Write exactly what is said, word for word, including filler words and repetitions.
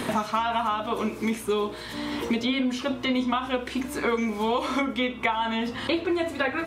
einfach Haare habe und mich so mit jedem Schritt, den ich mache, piekt's irgendwo. Geht gar nicht. Ich bin jetzt wieder glücklich.